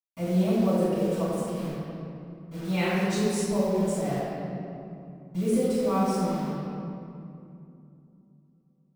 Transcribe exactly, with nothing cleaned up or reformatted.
Again was a gift of skin. Again the chief spoke and said, "Listen to our song.